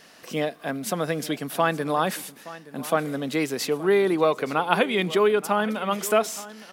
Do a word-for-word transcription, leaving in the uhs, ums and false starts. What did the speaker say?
looking at um, some of the things we can find in life and finding them in Jesus, you're really welcome. And I, I hope you enjoy your time amongst us.